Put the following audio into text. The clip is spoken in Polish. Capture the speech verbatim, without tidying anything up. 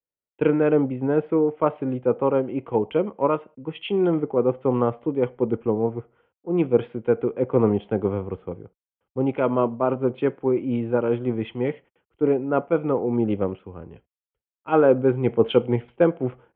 trenerem biznesu, facylitatorem i coachem oraz gościnnym wykładowcą na studiach podyplomowych Uniwersytetu Ekonomicznego we Wrocławiu. Monika ma bardzo ciepły i zaraźliwy śmiech, który na pewno umili Wam słuchanie. Ale bez niepotrzebnych wstępów